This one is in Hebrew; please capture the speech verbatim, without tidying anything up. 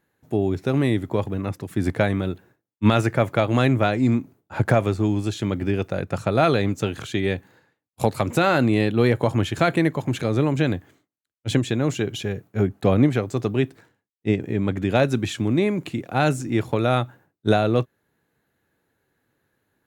פה יותר מוויכוח בין אסטרופיזיקאים על מה זה קו קרמיין, והאם הקו הזה הוא זה שמגדיר את החלל, האם צריך שיהיה פחות חמצן, לא יהיה כוח משיכה, כן יהיה כוח משיכה, זה לא משנה. מה שמשנה הוא שטוענים שארצות הברית מגדירה את זה ב-שמונים, כי אז היא יכולה לעלות